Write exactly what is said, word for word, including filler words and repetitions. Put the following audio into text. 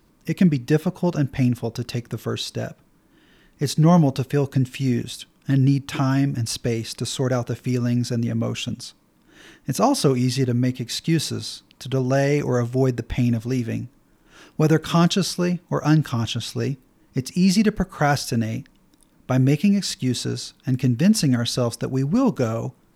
It can be difficult and painful to take the first step. It's normal to feel confused and need time and space to sort out the feelings and the emotions. It's also easy to make excuses, to delay or avoid the pain of leaving. Whether consciously or unconsciously, it's easy to procrastinate by making excuses and convincing ourselves that we will go